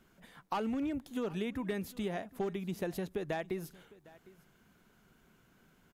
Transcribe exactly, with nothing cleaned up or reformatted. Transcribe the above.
aluminium की जो relative density है फोर डिग्री सेल्सियस पे दैट इज